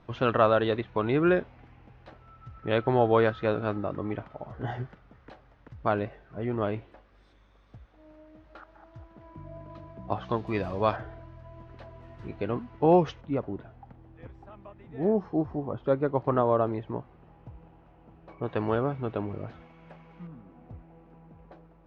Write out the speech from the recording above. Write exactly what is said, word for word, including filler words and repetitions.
Pues el radar ya disponible. Mira cómo voy así andando, mira. Oh. Vale, hay uno ahí. Vamos con cuidado, va. Y que no... ¡Hostia puta! Uf, uf, uf, estoy aquí acojonado ahora mismo. No te muevas, no te muevas.